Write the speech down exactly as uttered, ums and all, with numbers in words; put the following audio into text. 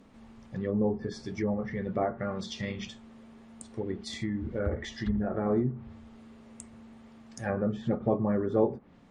and you'll notice the geometry in the background has changed. It's probably too uh, extreme, that value. And I'm just going to plug my result